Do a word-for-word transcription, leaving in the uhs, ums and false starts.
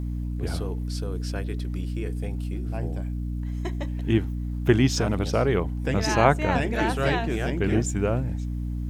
We're yeah. so so excited to be here. Thank you. Like that. Y feliz aniversario. Thank you. Gracias, thank you. Thank you. Felicidades.